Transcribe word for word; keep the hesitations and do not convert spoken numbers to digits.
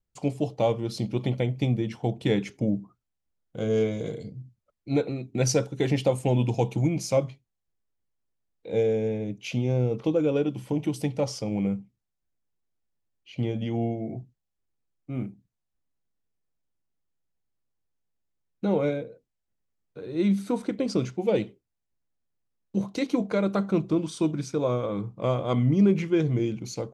desconfortável, assim, pra eu tentar entender de qual que é. Tipo, é, n- nessa época que a gente tava falando do Rock Wind, sabe? É, tinha toda a galera do funk e ostentação, né? Tinha ali o. Hum. Não, é. E eu fiquei pensando, tipo, vai, por que que o cara tá cantando sobre, sei lá, a, a mina de vermelho, saca?